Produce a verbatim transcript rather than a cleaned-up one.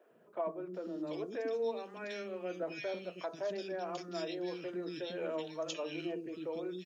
کابل ته ننوتی و، هماغه دفتر د قطر بیا هم نارې وهلې او غږونه یې پرې کول